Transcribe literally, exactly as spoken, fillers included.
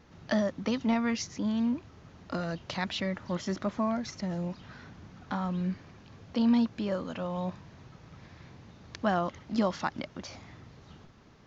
uh, they've never seen uh, captured horses before, so um, they might be a little, well, you'll find out.